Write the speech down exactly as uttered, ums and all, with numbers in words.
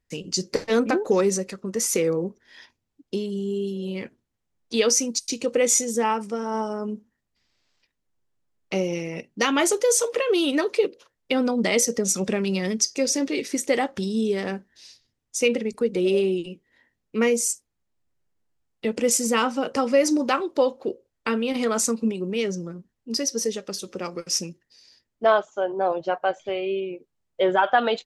assim, de tanta Hum? coisa que aconteceu. E, e eu senti que eu precisava é, dar mais atenção pra mim. Não que eu não desse atenção pra mim antes, porque eu sempre fiz terapia, sempre me cuidei, mas eu precisava talvez mudar um pouco a minha relação comigo mesma. Não sei se você já passou por algo assim. Nossa, não, já passei exatamente